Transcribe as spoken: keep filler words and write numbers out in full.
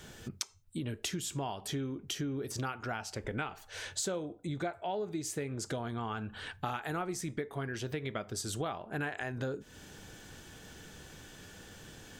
you know, too small, too, too, it's not drastic enough. So you've got all of these things going on. Uh, and obviously Bitcoiners are thinking about this as well. And I, and the,